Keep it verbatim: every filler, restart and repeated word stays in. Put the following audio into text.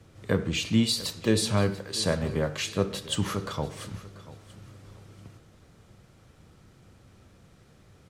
Er beschließt deshalb, seine Werkstatt zu verkaufen.